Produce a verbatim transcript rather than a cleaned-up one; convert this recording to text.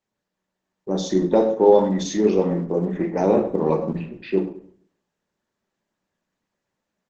La ciutat fou ambiciosament planificada, però la construcció